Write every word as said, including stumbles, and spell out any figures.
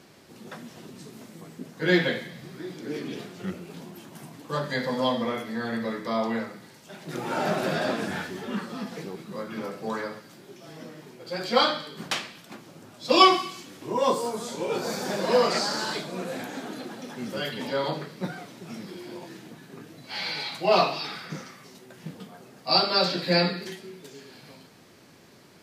Good evening. Good evening. Correct me if I'm wrong, but I didn't hear anybody bow in. Go ahead and do that for you. Attention! Salute! Thank you, gentlemen. Well, I'm Master Ken.